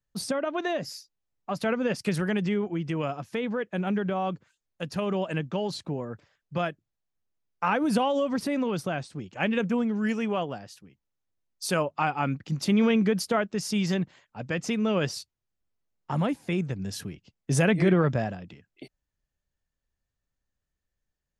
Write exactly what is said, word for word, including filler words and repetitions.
start off with this. I'll start off with this because we're going to do, we do a, a favorite, an underdog, a total, and a goal score. But I was all over Saint Louis last week. I ended up doing really well last week. So I, I'm continuing good start this season. I bet Saint Louis. I might fade them this week. Is that a good or a bad idea?